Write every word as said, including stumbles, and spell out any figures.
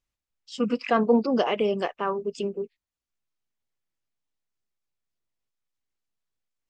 Sudut kampung tuh nggak ada yang nggak tahu kucingku.